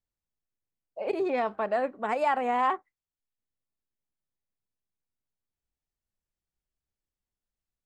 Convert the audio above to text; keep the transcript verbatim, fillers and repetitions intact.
Iya, padahal bayar ya.